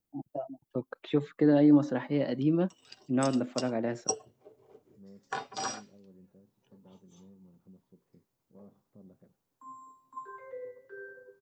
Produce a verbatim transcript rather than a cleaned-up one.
فك شوف كده أي مسرحية قديمة نقعد نتفرج عليها سوا. ماشي، اختار الأول. أنت عايز تحب عادل إمام ولا محمد صبحي؟ وأختار لك أنا.